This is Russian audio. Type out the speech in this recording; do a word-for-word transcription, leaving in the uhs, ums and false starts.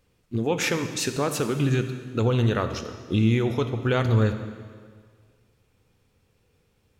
Ну, в общем, ситуация выглядит довольно нерадужно. И уход популярного